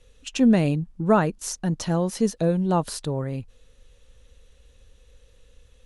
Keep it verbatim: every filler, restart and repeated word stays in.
Germain writes and tells his own love story.